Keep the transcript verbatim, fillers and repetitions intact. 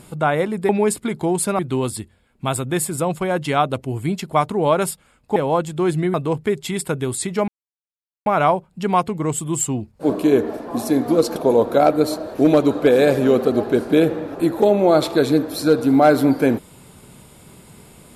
da L D, como explicou o senador doze, mas a decisão foi adiada por vinte e quatro horas com o P O de dois mil, o senador petista Delcídio Amaral, de Mato Grosso do Sul. Porque existem duas colocadas, uma do P R e outra do P P, e como acho que a gente precisa de mais um tempo